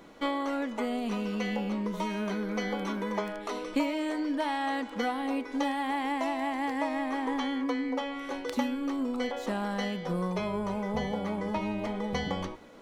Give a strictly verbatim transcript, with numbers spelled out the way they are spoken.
or danger in that bright land to which I go.